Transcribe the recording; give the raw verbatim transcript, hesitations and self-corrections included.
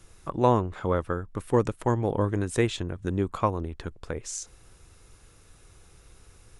long, however, before the formal organization of the new colony took place.